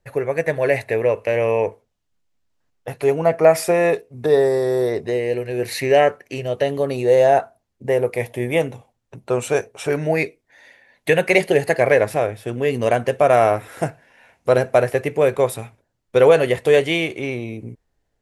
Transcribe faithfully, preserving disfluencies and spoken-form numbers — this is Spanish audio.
Disculpa que te moleste, bro, pero estoy en una clase de, de la universidad y no tengo ni idea de lo que estoy viendo. Entonces, soy muy... Yo no quería estudiar esta carrera, ¿sabes? Soy muy ignorante para, para, para este tipo de cosas. Pero bueno, ya estoy allí